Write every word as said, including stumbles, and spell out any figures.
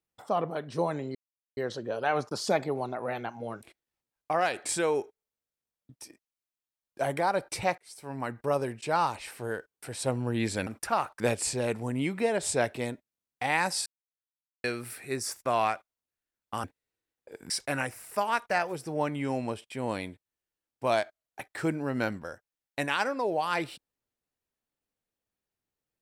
thought about joining years ago. That was the second one that ran that morning. All right, so I got a text from my brother Josh for, for some reason, Tuck, that said, when you get a second, ask of his thought on, and I thought that was the one you almost joined, but I couldn't remember. And I don't know why he